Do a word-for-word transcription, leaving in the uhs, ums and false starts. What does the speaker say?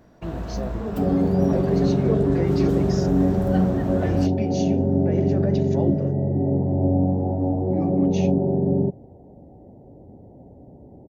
Sabe? Aí o que a gente, o que a gente fez? A gente pediu pra ele jogar de volta o iogurte.